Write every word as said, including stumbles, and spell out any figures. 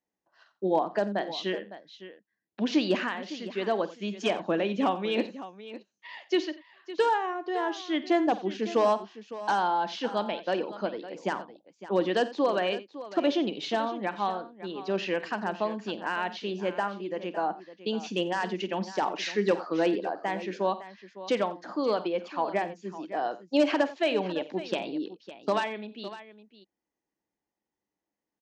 我根本是不是遗憾，是觉得我自己捡回了一条命，就是对啊对啊，是真的不是说呃适合每个游客的一个项目。我觉得作为特别是女生，然后你就是看看风景啊，吃一些当地的这个冰淇淋啊，就这种小吃就可以了。但是说这种特别挑战自己的，因为它的费用也不便宜，合完人民币